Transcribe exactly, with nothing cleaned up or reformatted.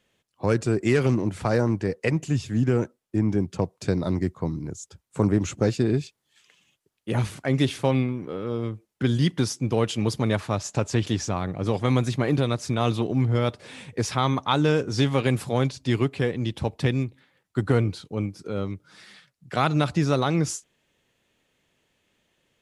heute ehren und feiern, der endlich wieder in den Top Ten angekommen ist. Von wem spreche ich? Ja, eigentlich vom äh, beliebtesten Deutschen, muss man ja fast tatsächlich sagen. Also auch wenn man sich mal international so umhört, es haben alle Severin Freund die Rückkehr in die Top Ten gegönnt. Und ähm, gerade nach dieser langen